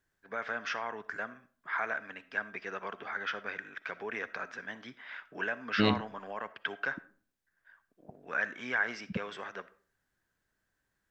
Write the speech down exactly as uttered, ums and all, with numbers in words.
وبقى فاهم شعره اتلم حلق من الجنب كده برضو حاجة شبه الكابوريا بتاعت زمان دي، ولم شعره مم. من ورا بتوكة، وقال ايه عايز يتجوز واحدة